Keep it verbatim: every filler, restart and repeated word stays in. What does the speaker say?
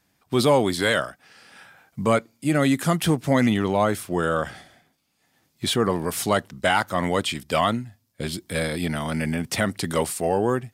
was always there. But, you know, you come to a point in your life where you sort of reflect back on what you've done, as uh, you know, in an attempt to go forward.